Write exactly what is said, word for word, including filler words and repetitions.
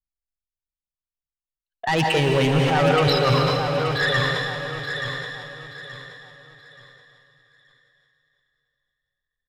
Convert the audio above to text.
Ay, qué bueno, sabroso.